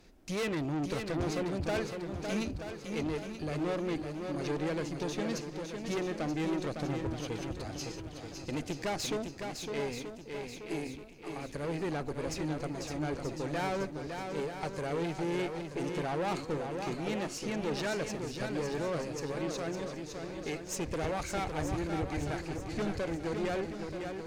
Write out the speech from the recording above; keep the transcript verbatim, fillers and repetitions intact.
tienen un trastorno de salud mental y en el, la enorme mayoría de las situaciones tiene también un trastorno por uso de sustancias. En este caso, eh, eh, a través de la cooperación internacional COPOLAD, eh, a través del trabajo que viene haciendo ya la Secretaría de Drogas hace varios años, eh, se trabaja a nivel de lo que es la gestión territorial